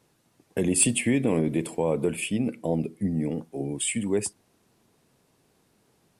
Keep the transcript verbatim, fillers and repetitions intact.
Elle est située dans le détroit Dolphin and Union au sud-ouest.